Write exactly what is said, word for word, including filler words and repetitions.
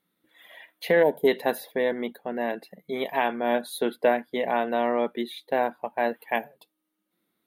چرا که تصویر می‌کند این عمل سوزدهی الان را بیشتر خواهد کرد.